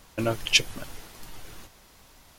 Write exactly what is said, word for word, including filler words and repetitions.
minor chipman.